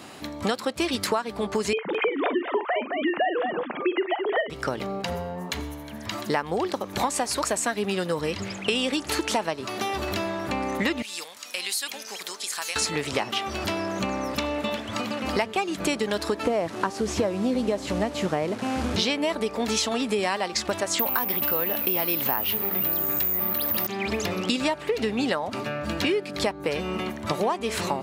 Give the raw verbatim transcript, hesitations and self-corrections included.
Notre territoire est composé agricole. La Mauldre prend sa source à Saint-Rémy-l'Honoré et irrigue toute la vallée. Le Guyon est le second cours d'eau qui traverse le village. La qualité de notre terre associée à une irrigation naturelle génère des conditions idéales à l'exploitation agricole et à l'élevage. Il y a plus de mille ans, Hugues Capet, roi des Francs,